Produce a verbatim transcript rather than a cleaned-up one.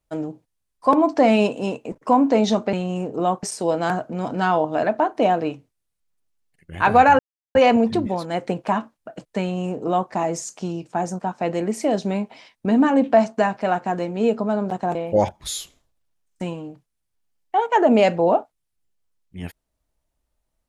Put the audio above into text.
Como tem, como tem João Pessoa, João Pessoa na, no- na orla, era para ter ali. É Agora verdade, ali é tem muito bom, mesmo. né? Tem, ca- tem locais que fazem um café delicioso, mesmo, mesmo ali perto daquela academia, como é o nome daquela? Corpos. Sim. Aquela academia é boa? Minha